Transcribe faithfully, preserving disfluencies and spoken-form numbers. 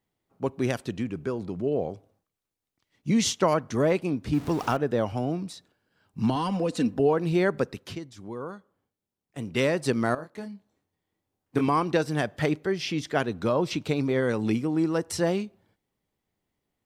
what we have to do to build the wall, you start dragging people out of their homes. Mom wasn't born here, but the kids were, and Dad's American. The mom doesn't have papers. She's got to go. She came here illegally, let's say.